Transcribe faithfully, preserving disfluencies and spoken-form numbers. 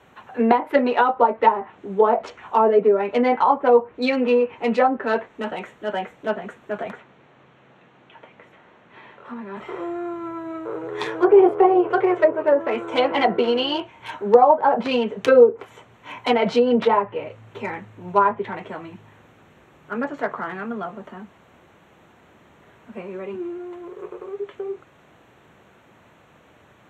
messing me up like that. What are they doing? And then also Yoongi and Jungkook. No thanks. No thanks. No thanks. No thanks. No thanks. Oh my god. Look at his face. Look at his face. Look at his face. Tim in a beanie, rolled up jeans, boots, and a jean jacket. Karen, why is he trying to kill me? I'm about to start crying. I'm in love with him. Okay, you ready?